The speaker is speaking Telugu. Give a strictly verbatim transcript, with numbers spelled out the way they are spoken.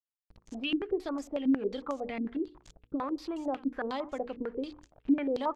జీవిత సమస్యలను ఎదుర్కోవడానికి కౌన్సిలింగ్ నాకు సహాయపడకపోతే నేను ఎలా